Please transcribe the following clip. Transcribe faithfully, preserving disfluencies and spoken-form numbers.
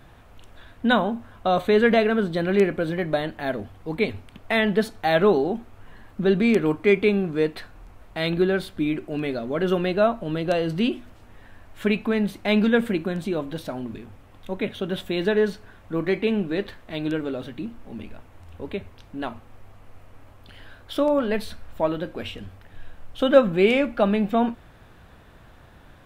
Now a phasor diagram is generally represented by an arrow, okay, and this arrow will be rotating with angular speed omega. What is omega? Omega is the frequency, angular frequency of the sound wave. Okay, so this phasor is rotating with angular velocity omega. Okay, now so let's follow the question. So the wave coming from